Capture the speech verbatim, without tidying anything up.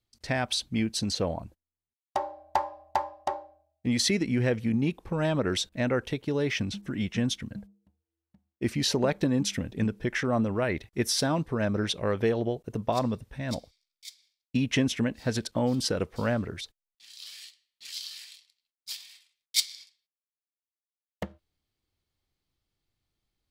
taps, mutes, and so on. And you see that you have unique parameters and articulations for each instrument. If you select an instrument in the picture on the right, its sound parameters are available at the bottom of the panel. Each instrument has its own set of parameters.